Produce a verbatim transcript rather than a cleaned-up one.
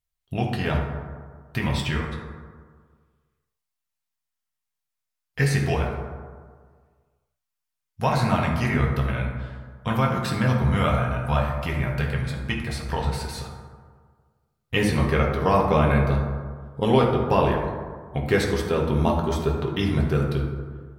Lukija Timo Stewart. Esipuhe. Varsinainen kirjoittaminen on vain yksi melko myöhäinen vaihe kirjan tekemisen pitkässä prosessissa. Ensin on kerätty raaka-aineita, on luettu paljon, on keskusteltu, matkustettu, ihmetelty